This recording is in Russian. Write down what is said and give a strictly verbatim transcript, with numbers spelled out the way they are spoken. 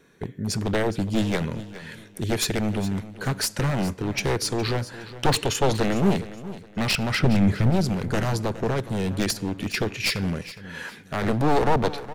не соблюдают гигиену. И я все время думаю, как странно, получается уже то, что создали мы, наши машины и механизмы гораздо аккуратнее действуют и четче, чем мы. А любой робот,